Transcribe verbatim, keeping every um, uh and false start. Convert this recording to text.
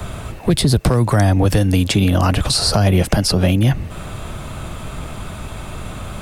which is a program within the Genealogical Society of Pennsylvania.